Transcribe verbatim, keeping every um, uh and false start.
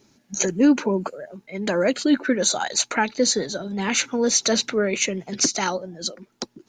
The new program indirectly criticized practices of nationalist desperation and Stalinism.